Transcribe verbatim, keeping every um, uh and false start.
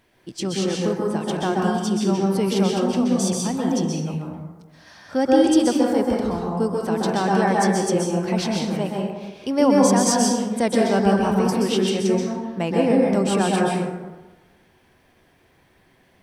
也就是《硅谷早知道》第一季中最受听众们喜欢的一集内容。和第一季的付费不同，《硅谷早知道》第二季的节目开始免费，因为我们相信，在这个变化飞速的世界中，每个人都需要知识。